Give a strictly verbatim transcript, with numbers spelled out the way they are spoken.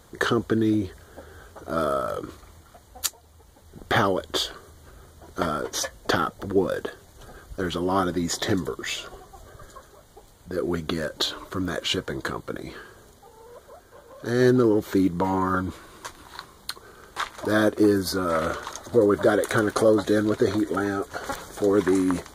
Company uh, pallet uh, type wood. There's a lot of these timbers that we get from that shipping company. And the little feed barn. That is uh, where we've got it kind of closed in with a heat lamp for the